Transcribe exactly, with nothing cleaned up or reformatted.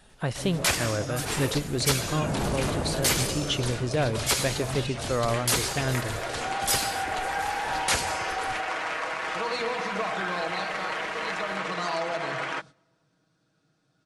I think, however, that it was in part the fault of certain teaching of his own, better fitted for our understanding. Well, you want to rock and roll, mate? You've done enough of that already.